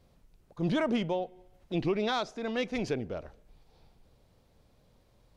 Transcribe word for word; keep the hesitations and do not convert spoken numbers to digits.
Computer people, including us, didn't make things any better.